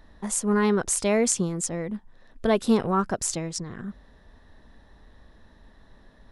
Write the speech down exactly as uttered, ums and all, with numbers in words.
"Yes, when I am upstairs," he answered. "But I can't walk upstairs now."